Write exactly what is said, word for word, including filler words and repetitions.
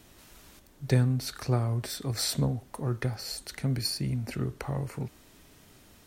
Dense clouds of smoke or dust can be seen through a powerful